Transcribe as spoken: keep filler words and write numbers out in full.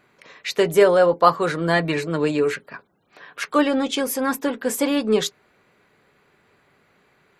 что делало его похожим на обиженного ежика. В школе он учился настолько средне, что